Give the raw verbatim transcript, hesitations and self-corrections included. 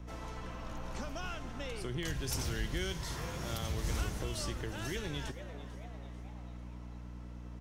So here, this is very good. Uh, we're gonna Post Seeker. Really need to